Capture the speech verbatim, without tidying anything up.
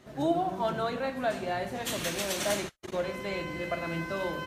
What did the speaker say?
¿Hubo o no irregularidades en el convenio de venta de licores del departamento